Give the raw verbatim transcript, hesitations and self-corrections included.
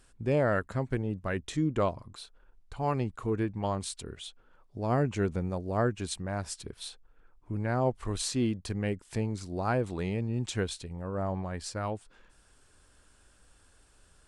They are accompanied by two dogs, tawny-coated monsters, larger than the largest mastiffs, who now proceed to make things lively and interesting around myself